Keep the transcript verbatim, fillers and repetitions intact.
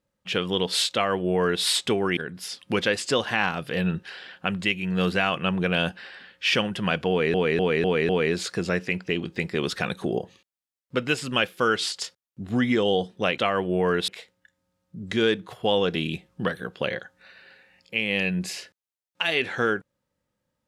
of little Star Wars story cards, which I still have, and I'm digging those out, and I'm going to show them to my boys, boys, boys, boys, because I think they would think it was kind of cool. But this is my first real, like, Star Wars good quality record player. And I had heard